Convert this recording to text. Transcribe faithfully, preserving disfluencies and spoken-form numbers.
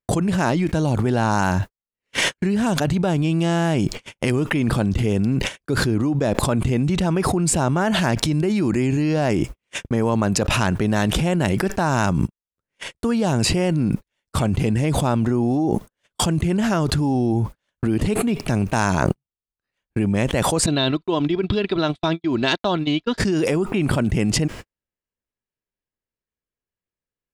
ค้นหาอยู่ตลอดเวลาหรือหากอธิบายง่ายๆ Evergreen Content ก็คือรูปแบบคอนเทนต์ที่ทำให้คุณสามารถหากินได้อยู่เรื่อยๆไม่ว่ามันจะผ่านไปนานแค่ไหนก็ตามตัวอย่างเช่นคอนเทนต์ให้ความรู้คอนเทนต์ how to หรือเทคนิคต่างๆหรือแม้แต่โฆษณานุกรมที่เพื่อนๆกำลังฟังอยู่ณตอนนี้ก็คือ Evergreen Content เช่น